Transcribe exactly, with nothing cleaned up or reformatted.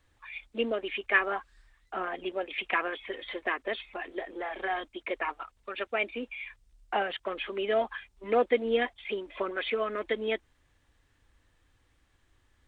li modificava, eh, li modificava les dates, la, la reetiquetava. En conseqüència, el consumidor no tenia la informació, no tenia